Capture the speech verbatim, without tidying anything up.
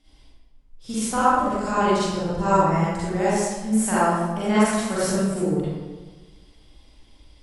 He stopped at the cottage of the ploughman to rest himself and asked for some food.